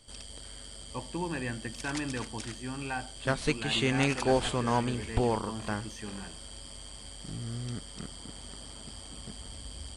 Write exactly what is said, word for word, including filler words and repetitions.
Obtuvo mediante examen de oposición la... Ya sé que llené el coso, no me importa.